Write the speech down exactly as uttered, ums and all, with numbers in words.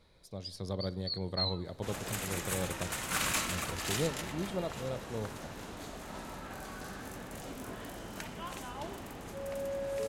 snaží sa zabrať nejakému vrahovi a potom potom ten trailer tak proste nie, nič ma na to nenaplo.